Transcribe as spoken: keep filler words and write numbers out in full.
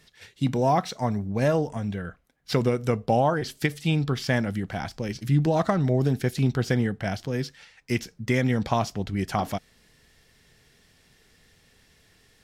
He blocks on well under. So the, the bar is fifteen percent of your pass plays. If you block on more than fifteen percent of your pass plays, it's damn near impossible to be a top five.